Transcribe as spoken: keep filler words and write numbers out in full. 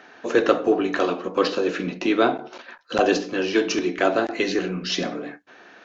Feta pública la proposta definitiva, la destinació adjudicada és irrenunciable.